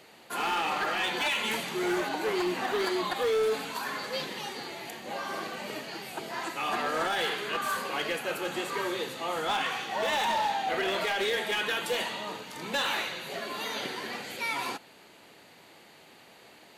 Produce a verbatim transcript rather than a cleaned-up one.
Alright, can you prove, prove, prove, prove? Alright, that's, I guess that's what disco is. Alright, yeah. Everybody look out here and count down ten, nine,